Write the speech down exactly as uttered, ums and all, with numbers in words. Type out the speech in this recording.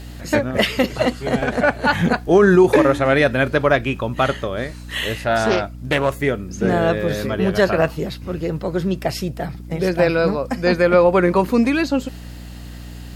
No, un lujo, Rosa María, tenerte por aquí. Comparto ¿eh? esa sí. devoción de Nada, pues sí. María Muchas Casado. Gracias, porque un poco es mi casita. Esta, desde luego, ¿no? desde luego. Bueno, Inconfundibles son sus